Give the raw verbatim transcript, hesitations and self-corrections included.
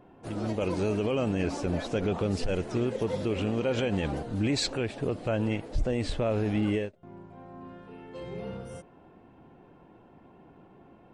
Bardzo zadowolony jestem z tego koncertu, pod dużym wrażeniem. Bliskość od pani Stanisławy bije.